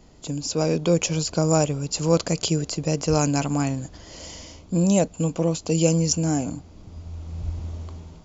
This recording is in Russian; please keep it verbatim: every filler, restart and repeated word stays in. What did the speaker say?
Будем свою дочь разговаривать. Вот какие у тебя дела нормально. Нет, ну просто я не знаю.